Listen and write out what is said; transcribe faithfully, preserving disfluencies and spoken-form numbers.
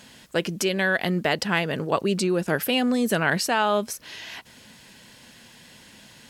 like dinner and bedtime and what we do with our families and ourselves.